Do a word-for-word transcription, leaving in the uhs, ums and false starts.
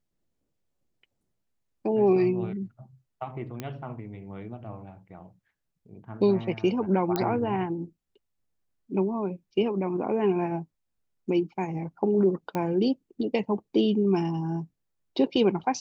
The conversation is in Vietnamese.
Thế xong rồi Ôi, sau khi thống nhất xong thì mình mới bắt đầu là kiểu tham ừ, phải gia ký hợp làm đồng rõ quay. ràng. Đúng rồi, ký hợp đồng rõ ràng là mình phải không được uh, leak những cái thông tin mà trước khi mà nó phát